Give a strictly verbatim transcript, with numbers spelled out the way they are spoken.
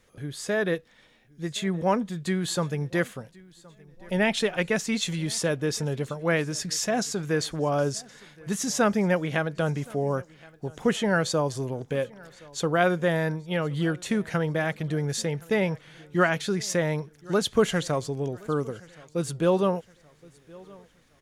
who said it, that you wanted to do something different. And actually, I guess each of you said this in a different way. The success of this was, this is something that we haven't done before. We're pushing ourselves a little bit. So rather than, you know, year two coming back and doing the same thing, you're actually saying, let's push ourselves a little further. Let's build on